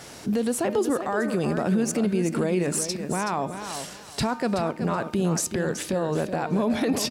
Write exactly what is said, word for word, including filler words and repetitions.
The disciples were arguing about who's going to be the greatest. Wow. Talk about not being spirit-filled at that moment.